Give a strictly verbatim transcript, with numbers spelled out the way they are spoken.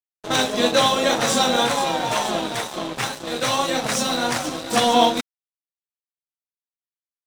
گدای حسنت گدای حسنت تا